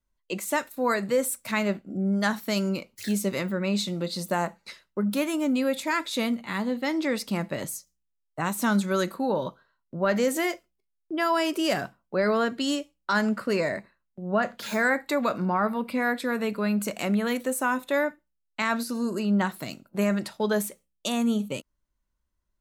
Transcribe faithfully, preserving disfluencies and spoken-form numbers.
except for this kind of nothing piece of information, which is that we're getting a new attraction at Avengers Campus. That sounds really cool. What is it? No idea. Where will it be? Unclear. What character, what Marvel character are they going to emulate this after? Absolutely nothing. They haven't told us anything.